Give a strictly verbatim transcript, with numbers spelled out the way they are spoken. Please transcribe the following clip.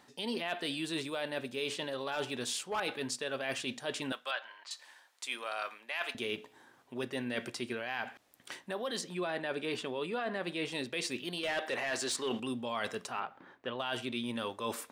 Any app that uses U I navigation, it allows you to swipe instead of actually touching the buttons to um, navigate within their particular app. Now, what is U I navigation? Well, U I navigation is basically any app that has this little blue bar at the top that allows you to, you know, go f